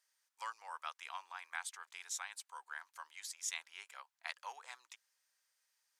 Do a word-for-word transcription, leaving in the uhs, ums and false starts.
Learn more about the online Master of Data Science program from U C San Diego at O M D.